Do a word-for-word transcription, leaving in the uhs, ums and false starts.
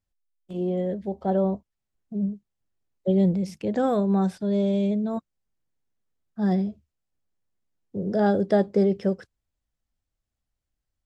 っていうボカロ、うん、いるんですけど、まあ、それの、はい、が歌ってる曲